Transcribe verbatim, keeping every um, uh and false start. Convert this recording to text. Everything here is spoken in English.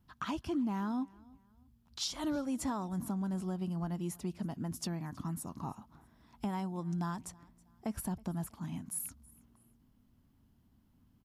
I can now generally tell when someone is living in one of these three commitments during our consult call, and I will not accept them as clients.